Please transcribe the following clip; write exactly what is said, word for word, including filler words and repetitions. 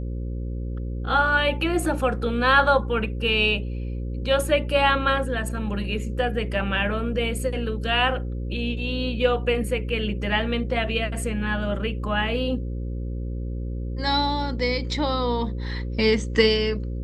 Ay, qué desafortunado, porque yo sé que amas las hamburguesitas de camarón de ese lugar y yo pensé que literalmente había cenado rico ahí. No, de hecho, este,